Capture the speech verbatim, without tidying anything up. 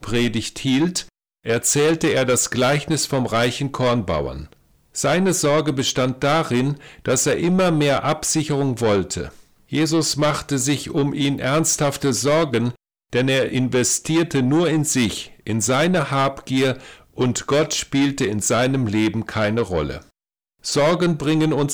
Predigt hielt, erzählte er das Gleichnis vom reichen Kornbauern. Seine Sorge bestand darin, dass er immer mehr Absicherung wollte. Jesus machte sich um ihn ernsthafte Sorgen, denn er investierte nur in sich, in seine Habgier, und Gott spielte in seinem Leben keine Rolle. Sorgen bringen uns